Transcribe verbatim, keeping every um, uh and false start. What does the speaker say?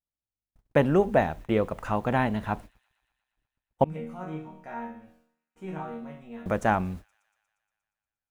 เป็นรูปแบบเดียวกับเขาก็ได้นะครับผมเห็นข้อดีของการที่เรายังไม่มีงานประจำ